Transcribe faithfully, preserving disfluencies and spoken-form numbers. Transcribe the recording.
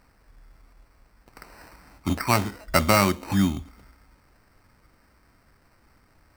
It was about you.